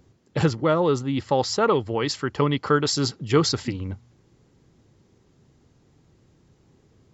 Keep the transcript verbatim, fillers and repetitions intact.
as well as the falsetto voice for Tony Curtis's Josephine.